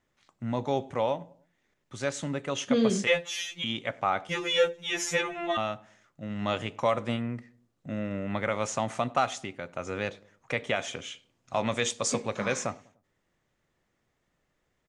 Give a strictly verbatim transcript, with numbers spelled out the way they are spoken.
uma GoPro, pusesse um daqueles Hum. capacetes e, epá, aquilo ia, ia ser uma, uma recording, um- uma gravação fantástica, estás a ver? O que é que achas? Alguma vez te passou pela Epá. cabeça?